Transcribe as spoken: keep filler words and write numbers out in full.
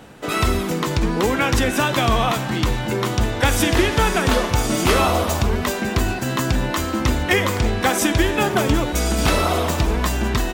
Unachezaga wapi? Kasibina na yo, yo. Eh, kasibina na yo.